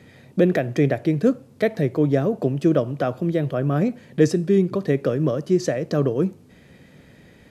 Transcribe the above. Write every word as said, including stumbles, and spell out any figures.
Bên cạnh truyền đạt kiến thức, các thầy cô giáo cũng chủ động tạo không gian thoải mái để sinh viên có thể cởi mở chia sẻ trao đổi.